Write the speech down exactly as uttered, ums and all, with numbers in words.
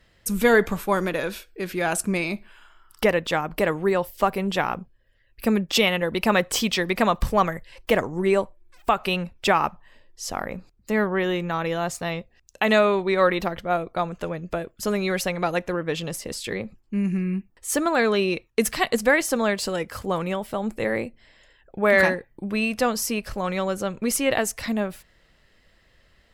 It's very performative, if you ask me. Get a job. Get a real fucking job. Become a janitor. Become a teacher. Become a plumber. Get a real fucking job. Sorry. They were really naughty last night. I know we already talked about Gone with the Wind, but something you were saying about like the revisionist history. Mm-hmm. Similarly, it's kind of, it's very similar to like colonial film theory, where okay. we don't see colonialism. We see it as kind of